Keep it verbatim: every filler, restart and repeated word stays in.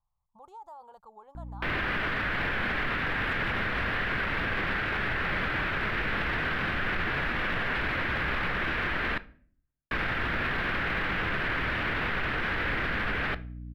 முடியாதவங்களுக்கு ஒழுங்கா நான்